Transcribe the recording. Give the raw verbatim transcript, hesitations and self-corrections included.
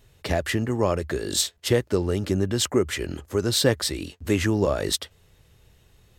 Captioned eroticas. Check the link in the description for the sexy, visualized,